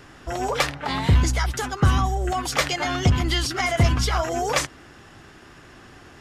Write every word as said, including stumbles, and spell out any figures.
Stop talking about who I'm sticking and licking, just mad at they chose.